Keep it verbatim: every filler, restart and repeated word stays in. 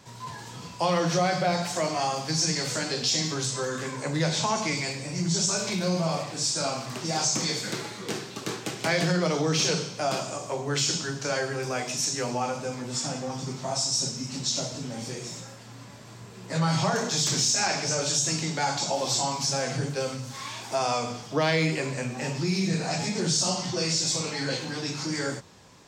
on our drive back from uh, visiting a friend in Chambersburg, and, and we got talking, and, and he was just letting me know about this. Um, he asked me if I had heard about a worship uh, a worship group that I really liked. He said, you know, a lot of them were just kind of going through the process of deconstructing their faith. And my heart just was sad because I was just thinking back to all the songs that I had heard them uh, write and, and, and lead. And I think there's some place, just want to be like really clear,